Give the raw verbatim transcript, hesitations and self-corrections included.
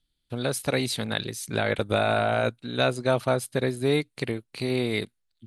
Son las tradicionales. La verdad, las gafas tres D creo que